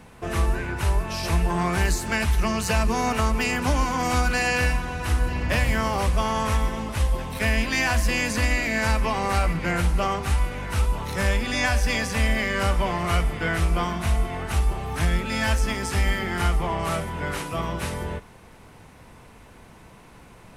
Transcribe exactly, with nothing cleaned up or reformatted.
شما اسمت رو زبانا میمونه ای آقا خیلی عزیزی ابا عبدالله خیلی عزیزی ابا عبدالله خیلی عزیزی ابا عبدالله